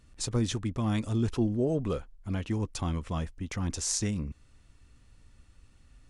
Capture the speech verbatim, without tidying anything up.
Suppose you'll be buying a little warbler and at your time of life be trying to sing.